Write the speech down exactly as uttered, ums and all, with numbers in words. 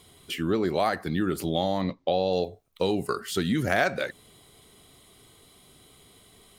you really liked, and you were just long all over. So you've had that.